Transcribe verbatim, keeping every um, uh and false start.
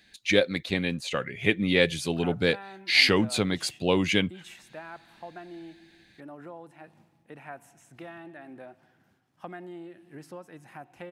Jet McKinnon started hitting the edges a little bit, showed some explosion. Each step, how many you know roads it has scanned and uh, how many resources it had taken.